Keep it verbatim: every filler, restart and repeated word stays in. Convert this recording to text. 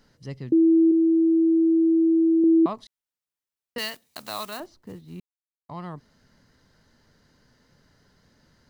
Executive talks about us because you on our